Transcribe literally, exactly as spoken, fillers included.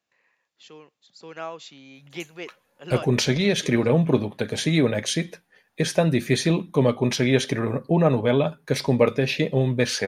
Aconseguir escriure un producte que sigui un èxit és tan difícil com aconseguir escriure una novel·la que es converteixi en un best-seller.